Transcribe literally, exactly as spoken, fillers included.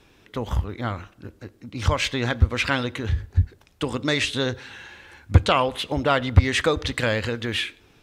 Toch, ja, die gasten hebben waarschijnlijk uh, toch het meeste betaald om daar die bioscoop te krijgen. Dus